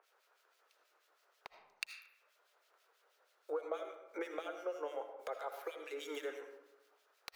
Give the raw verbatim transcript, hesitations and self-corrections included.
Memang nono paka flam leingiran.